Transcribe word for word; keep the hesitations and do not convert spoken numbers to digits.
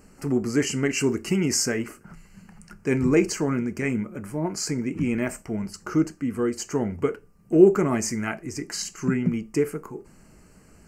comfortable position, make sure the king is safe. Then later on in the game, advancing the e and f pawns could be very strong, but organising that is extremely difficult.